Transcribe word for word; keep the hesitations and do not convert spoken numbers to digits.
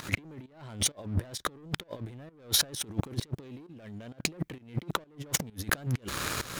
Multimedia हांचो अभ्यास करून तो अभिनय वेवसाय सुरू करचे पयलीं लंडनांतल्या ट्रिनिटी कॉलेज ऑफ म्युझिकांत गेलो.